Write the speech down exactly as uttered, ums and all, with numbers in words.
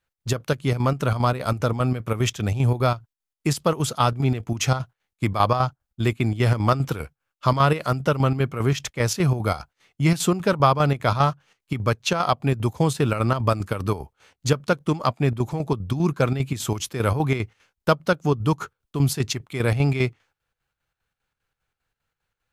जब तक यह मंत्र हमारे अंतर्मन में प्रविष्ट नहीं होगा। इस पर उस आदमी ने पूछा कि बाबा, लेकिन यह मंत्र हमारे अंतर्मन में प्रविष्ट कैसे होगा? यह सुनकर बाबा ने कहा कि बच्चा, अपने दुखों से लड़ना बंद कर दो। जब तक तुम अपने दुखों को दूर करने की सोचते रहोगे, तब तक वो दुख तुमसे चिपके रहेंगे।